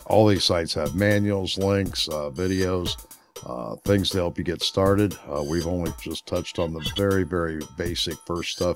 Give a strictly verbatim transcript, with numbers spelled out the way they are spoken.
All these sites have manuals, links, uh, videos, uh, things to help you get started. Uh, we've only just touched on the very, very basic first stuff